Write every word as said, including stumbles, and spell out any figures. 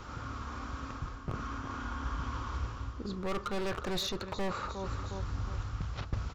Сборка электрощитков.